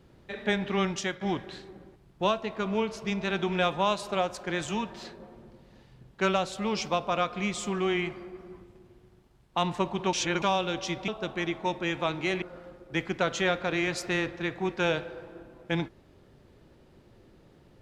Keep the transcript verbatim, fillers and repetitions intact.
Pentru început, poate că mulți dintre dumneavoastră ați crezut că la slujba Paraclisului am făcut o șergală citită pericope Evangheliei decât aceea care este trecută în